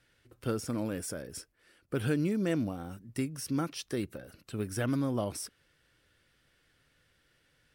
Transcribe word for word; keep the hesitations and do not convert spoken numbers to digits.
personal essays, but her new memoir digs much deeper to examine the loss